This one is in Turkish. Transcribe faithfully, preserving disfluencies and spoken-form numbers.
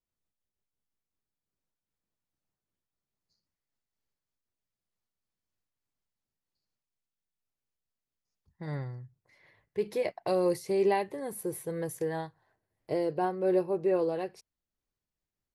Hmm. Peki o şeylerde nasılsın mesela? Ee, ben böyle hobi olarak